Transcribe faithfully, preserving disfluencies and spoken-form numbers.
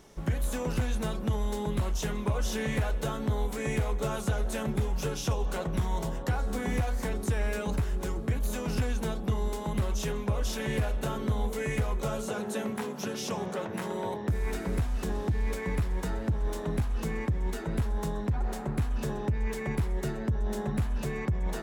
Ведь всю жизнь на дну, но чем больше я тону в ее глазах, тем глубже шел ко дну. Как бы я хотел любить всю жизнь на дну, но чем больше я тону в ее глазах, тем глубже шел ко дну.